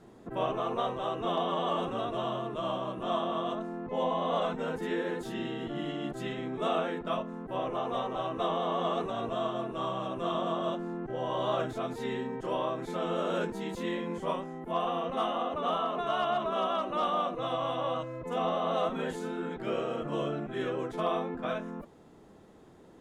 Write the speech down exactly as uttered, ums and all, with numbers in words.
啦啦啦啦啦啦啦啦，欢乐节气已经来到。啦啦啦啦啦啦啦啦啦，换上新装，神气清爽。啦啦啦啦啦啦啦，赞美诗歌轮流敞开。